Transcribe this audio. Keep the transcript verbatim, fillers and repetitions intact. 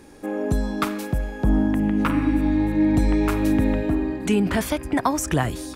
Den perfekten Ausgleich